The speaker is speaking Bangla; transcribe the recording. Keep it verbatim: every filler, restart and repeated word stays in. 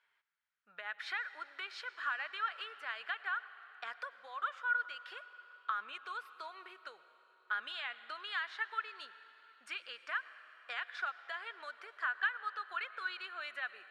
ব্যবসার উদ্দেশ্যে ভাড়া দেওয়া এই জায়গাটা এত বড় সড়ো দেখে আমি তো স্তম্ভিত। আমি একদমই আশা করিনি যে এটা এক সপ্তাহের মধ্যে থাকার মতো করে তৈরি হয়ে যাবে।